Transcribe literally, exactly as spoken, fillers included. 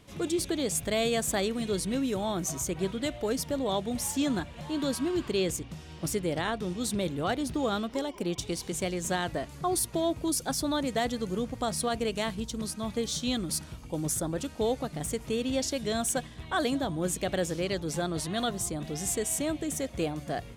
O disco de estreia saiu em dois mil e onze, seguido depois pelo álbum Sina, em dois mil e treze, considerado um dos melhores do ano pela crítica especializada. Aos poucos, a sonoridade do grupo passou a agregar ritmos nordestinos, como o samba de coco, a caceteira e a chegança, além da música brasileira dos anos mil novecentos e sessenta e setenta.